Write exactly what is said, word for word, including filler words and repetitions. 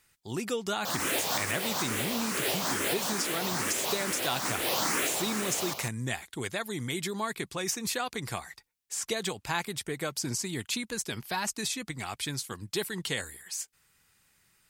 legal documents, and everything you need to keep your business running with Stamps dot com. Seamlessly connect with every major marketplace and shopping cart. Schedule package pickups and see your cheapest and fastest shipping options from different carriers.